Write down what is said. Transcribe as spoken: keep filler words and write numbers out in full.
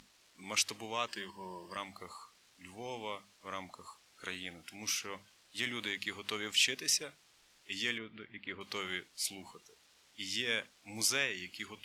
масштабувати його в рамках Львова, в рамках країни. Тому що є люди, які готові вчитися, і є люди, які готові слухати. І є музеї, які готові